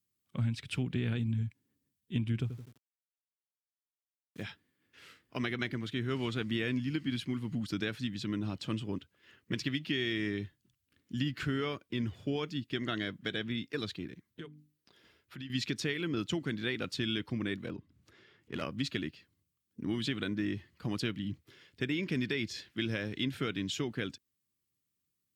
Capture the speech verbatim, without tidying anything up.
og han skal tro, det er en, en lytter. Ja. Og man kan, man kan måske høre vores, at vi er en lille bitte smule forpustet. Det er, fordi vi simpelthen har tons rundt. Men skal vi ikke øh, lige køre en hurtig gennemgang af, hvad der vi ellers skal i dag? Jo. Fordi vi skal tale med to kandidater til kommunalvalget. Eller vi skal ikke. Nu må vi se, hvordan det kommer til at blive. Da det ene kandidat vil have indført en såkaldt